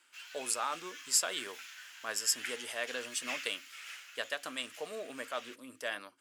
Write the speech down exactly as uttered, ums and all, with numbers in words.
ousado e saiu. Mas, assim, via de regra a gente não tem. E até também, como o mercado interno